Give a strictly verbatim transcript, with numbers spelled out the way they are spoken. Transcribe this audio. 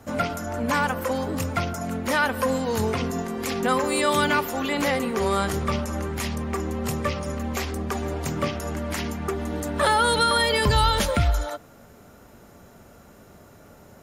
Not a fool, not a fool. No, you're not fooling anyone.